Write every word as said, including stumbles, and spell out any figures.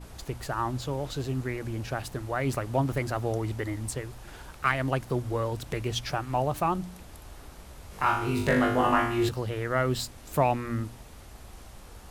sound sources in really interesting ways. Like, one of the things I've always been into, I am like the world's biggest Trent Moller fan, and he's been like one of my musical heroes from